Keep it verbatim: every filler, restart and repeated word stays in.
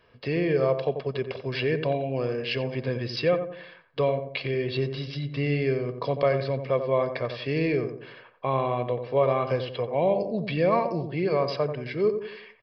idées à propos des projets dont euh, j'ai envie d'investir. Donc, euh, j'ai des idées euh, comme par exemple avoir un café, euh, un, donc voilà, un restaurant, ou bien ouvrir une salle de jeu